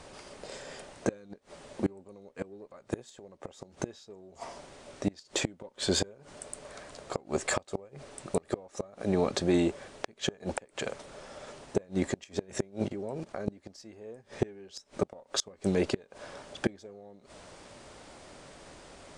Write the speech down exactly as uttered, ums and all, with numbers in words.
then we are going to, it will look like this. You want to press on this little, these two boxes here with cutaway. You want to go off that, and you want it to be picture in picture. Then you can choose anything you want, and you can see here, here is the box, so I can make it as big as I want,